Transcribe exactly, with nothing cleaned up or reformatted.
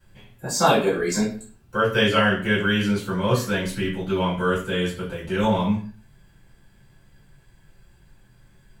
That's not a good reason. Birthdays aren't good reasons for most things people do on birthdays, but they do them.